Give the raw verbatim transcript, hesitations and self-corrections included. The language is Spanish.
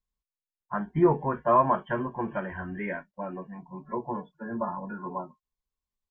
Antíoco estaba marchando contra Alejandría, cuando se encontró con los tres embajadores romanos.